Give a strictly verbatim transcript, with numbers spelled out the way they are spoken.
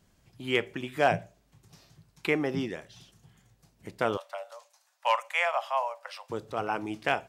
y explicar qué medidas está adoptando, por qué ha bajado el presupuesto a la mitad